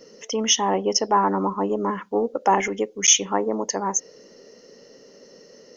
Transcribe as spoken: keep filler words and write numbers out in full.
گفتیم شرایط برنامه‌های محبوب بر روی گوشی‌های متوسط